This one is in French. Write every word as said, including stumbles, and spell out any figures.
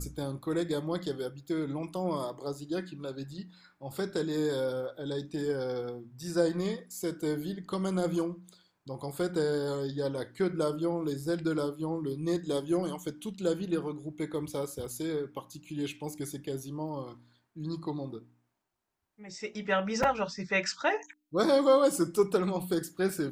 C'était un collègue à moi qui avait habité longtemps à Brasilia qui me l'avait dit. En fait, elle est, euh, elle a été euh, designée, cette ville, comme un avion. Donc en fait, euh, il y a la queue de l'avion, les ailes de l'avion, le nez de l'avion, et en fait, toute la ville est regroupée comme ça. C'est assez euh, particulier. Je pense que c'est quasiment euh, unique au monde. Mais c'est hyper bizarre, genre c'est fait exprès? Ouais, ouais, ouais, c'est totalement fait exprès. C'est